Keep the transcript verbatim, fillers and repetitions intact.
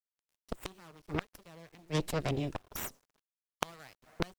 to see how we can work together and reach your venue goals. All right, let's